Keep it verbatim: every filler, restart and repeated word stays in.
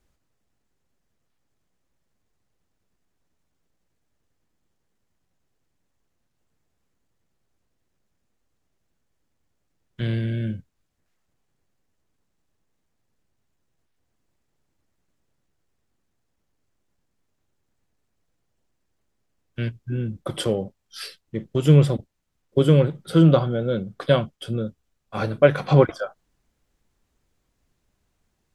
음, 음, 음, 그쵸. 이 보증을 서, 보증을 서준다 하면은 그냥 저는, 아, 그냥 빨리 갚아버리자.